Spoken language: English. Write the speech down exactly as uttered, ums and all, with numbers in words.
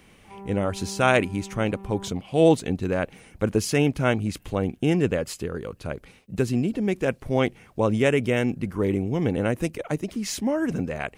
in our society. He's trying to poke some holes into that, but at the same time, he's playing into that stereotype. Does he need to make that point while yet again degrading women? And I think I think he's smarter than that.